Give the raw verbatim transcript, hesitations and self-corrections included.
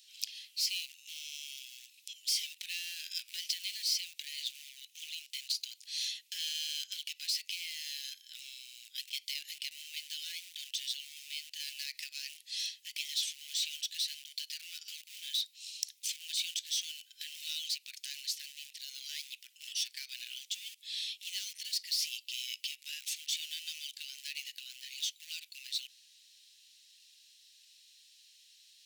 Sí, sempre, pel gènere sempre és molt, molt intens tot. Uh, el que passa que um, aquest, aquest moment de l'any doncs, és el moment d'anar acabant aquelles formacions que s'han dut a terme, algunes formacions que són anuals i per tant estan dintre de l'any i no s'acaben al juny, i d'altres que sí, que, que funcionen amb el calendari de calendari escolar, com és el